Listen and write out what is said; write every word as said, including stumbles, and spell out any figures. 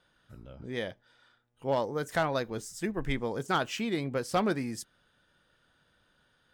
And, uh, yeah. Well, that's kind of like with super people. It's not cheating, but some of these